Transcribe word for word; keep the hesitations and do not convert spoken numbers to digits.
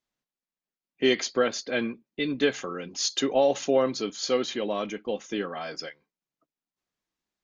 He expressed an indifference to all forms of sociological theorizing.